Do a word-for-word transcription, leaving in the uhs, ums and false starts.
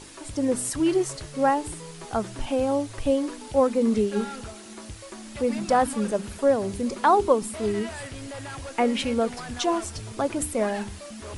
dressed in the sweetest dress of pale pink organdy, with dozens of frills and elbow sleeves, and she looked just like a seraph.